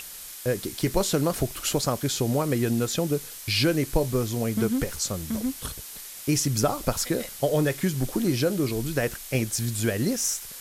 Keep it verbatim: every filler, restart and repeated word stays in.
euh, qui n'est pas seulement « faut que tout soit centré sur moi », mais il y a une notion de « je n'ai pas besoin de mm-hmm. personne d'autre mm-hmm. ». Et c'est bizarre parce qu'on on accuse beaucoup les jeunes d'aujourd'hui d'être individualistes,